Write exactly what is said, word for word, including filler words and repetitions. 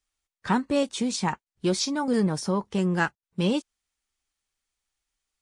寛平中社、吉野宮の創建が明治